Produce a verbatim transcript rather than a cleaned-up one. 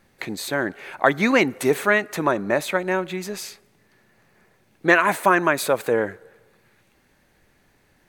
concern. Are you indifferent to my mess right now, Jesus? Man, I find myself there